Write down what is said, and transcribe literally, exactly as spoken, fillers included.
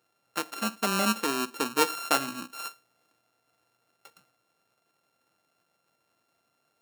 are complementary to this science.